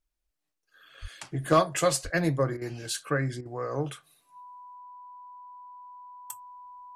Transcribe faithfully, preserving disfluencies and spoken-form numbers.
You can't trust anybody in this crazy world.